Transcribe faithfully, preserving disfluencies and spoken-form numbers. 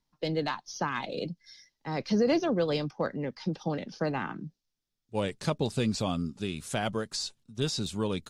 into that side, because uh, it is a really important component for them. Boy, a couple things on the fabrics. This is really